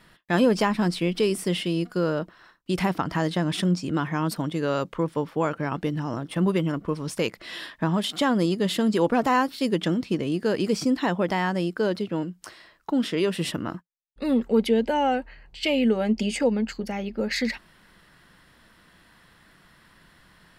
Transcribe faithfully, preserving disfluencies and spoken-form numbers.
然后又加上其实这一次是一个以太坊它的这样的升级嘛，然后从这个 proof of work 然后变成了全部变成了 proof of stake， 然后是这样的一个升级，我不知道大家这个整体的一个一个心态或者大家的一个这种共识又是什么？嗯，我觉得这一轮的确我们处在一个市场